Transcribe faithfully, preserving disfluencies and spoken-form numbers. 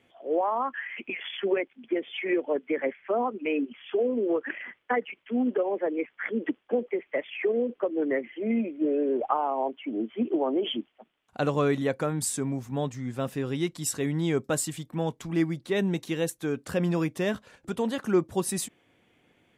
froid, ils souhaitent bien sûr des réformes, mais ils sont pas du tout dans un esprit de contestation comme on a vu euh, en Tunisie ou en Égypte. Alors euh, il y a quand même ce mouvement du vingt février qui se réunit euh, pacifiquement tous les week-ends mais qui reste euh, très minoritaire. Peut-on dire que le processus